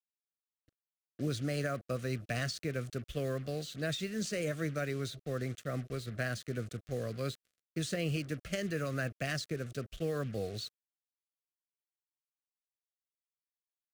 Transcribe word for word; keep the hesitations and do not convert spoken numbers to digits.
was made up of a basket of deplorables. Now, she didn't say everybody was supporting Trump was a basket of deplorables. He was saying he depended on that basket of deplorables